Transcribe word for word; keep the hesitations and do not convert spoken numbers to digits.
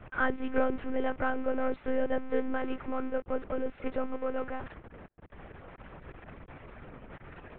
আজি গ্ৰন্থমেলা প্ৰাংগণৰ সৈয়দ আব্দুল মালিক মণ্ডপত অনুষ্ঠিত হ'ব লগা